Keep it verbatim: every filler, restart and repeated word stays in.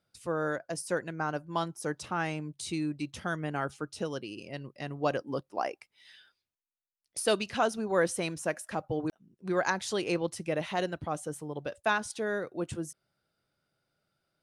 for a certain amount of months or time to determine our fertility and, and what it looked like. So because we were a same-sex couple, we, we were actually able to get ahead in the process a little bit faster, which was